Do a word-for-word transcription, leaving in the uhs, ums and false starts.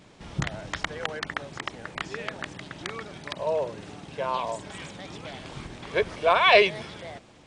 Alright, stay away from those cans. Yeah. Beautiful. Holy cow. Good glide.